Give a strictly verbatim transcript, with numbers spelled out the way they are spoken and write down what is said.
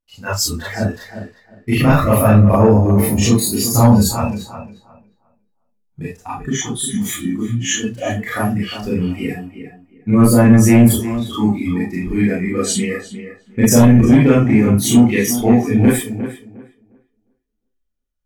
Nass und kalt. Ich mache auf einem Bauerhof im Schutz des Zaunes Halt. Mit abgeschlossenen Flügeln schritt ein Kranlichter umher. Nur seine Sehnsucht trug ihn mit den Brüdern übers Meer, mit seinen Brüdern, deren Zug jetzt hoch in Lüften